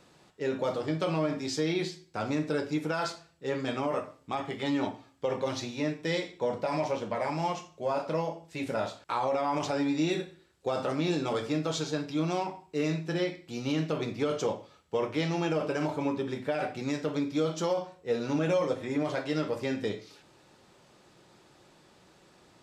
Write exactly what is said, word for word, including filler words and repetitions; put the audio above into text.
El cuatrocientos noventa y seis, también tres cifras, es menor, más pequeño. Por consiguiente, cortamos o separamos cuatro cifras. Ahora vamos a dividir cuatro mil novecientos sesenta y uno entre quinientos veintiocho. ¿Por qué número tenemos que multiplicar quinientos veintiocho? El número lo escribimos aquí en el cociente.